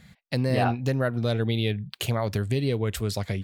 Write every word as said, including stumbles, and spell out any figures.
And then, yeah. then Red Letter Media came out with their video, which was like a